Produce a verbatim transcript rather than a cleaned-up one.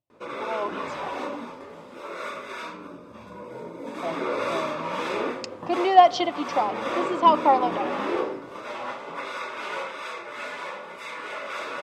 Couldn't do that shit if you tried. This is how Carlo died.